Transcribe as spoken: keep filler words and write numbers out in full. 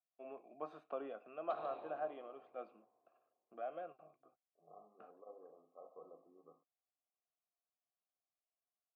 وم- وباصص طريقك، انما احنا عندنا هري ملوش لازمه، بامانه والله. آه، والله أنا مش عارف أقول لك إيه بس.